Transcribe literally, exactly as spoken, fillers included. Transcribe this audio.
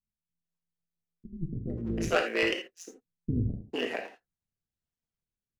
It's like me. Yeah.